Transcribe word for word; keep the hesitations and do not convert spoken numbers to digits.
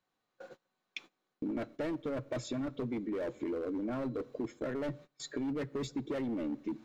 Un attento e appassionato bibliofilo, Rinaldo Kufferle, scrive questi chiarimenti.